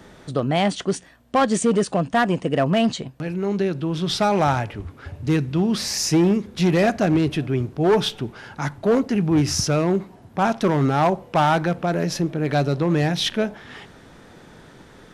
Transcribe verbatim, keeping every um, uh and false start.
Os domésticos pode ser descontado integralmente? Ele não deduz o salário, deduz sim diretamente do imposto a contribuição patronal paga para essa empregada doméstica.